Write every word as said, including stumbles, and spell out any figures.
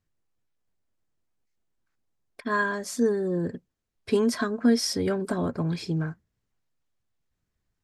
它是平常会使用到的东西吗？